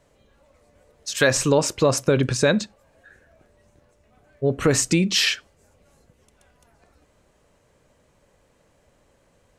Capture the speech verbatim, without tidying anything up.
Stress loss plus thirty percent. More prestige.